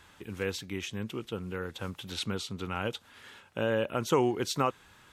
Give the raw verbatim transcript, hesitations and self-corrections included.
investigation into it and their attempt to dismiss and deny it. Uh, and so it's not